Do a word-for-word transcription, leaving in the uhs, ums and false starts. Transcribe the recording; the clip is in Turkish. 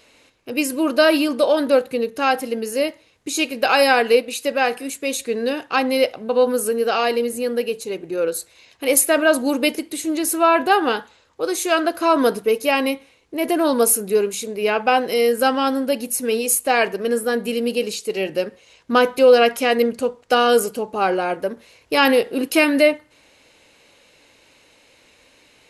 Biz burada yılda on dört günlük tatilimizi bir şekilde ayarlayıp işte belki üç beş gününü anne babamızın ya da ailemizin yanında geçirebiliyoruz. Hani eskiden biraz gurbetlik düşüncesi vardı ama o da şu anda kalmadı pek. Yani neden olmasın diyorum şimdi ya. Ben e, zamanında gitmeyi isterdim. En azından dilimi geliştirirdim. Maddi olarak kendimi top, daha hızlı toparlardım. Yani ülkemde